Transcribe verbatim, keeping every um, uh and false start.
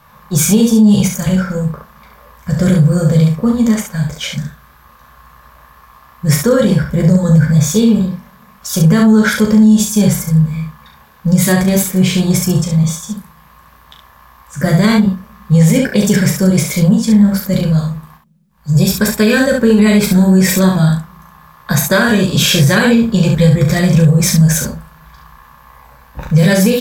и сведения из старых рук, которых было далеко недостаточно. В историях, придуманных на севере, всегда было что-то неестественное, не соответствующее действительности. С годами язык этих историй стремительно устаревал. Здесь постоянно появлялись новые слова, а старые исчезали или приобретали другой смысл. Для разведчиков